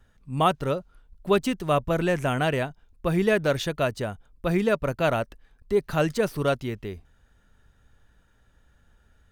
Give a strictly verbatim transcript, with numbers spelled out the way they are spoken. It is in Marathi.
मात्र, क्वचित वापरल्या जाणाऱ्या पहिल्या दर्शकाच्या पहिल्या प्रकारात ते खालच्या सुरात येते.